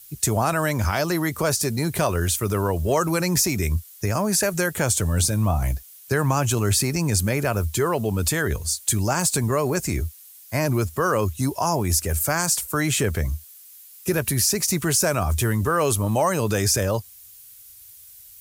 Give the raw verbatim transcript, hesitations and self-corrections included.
to honoring highly requested new colors for their award-winning seating, they always have their customers in mind. Their modular seating is made out of durable materials to last and grow with you. And with Burrow, you always get fast, free shipping. Get up to sixty percent off during Burrow's Memorial Day sale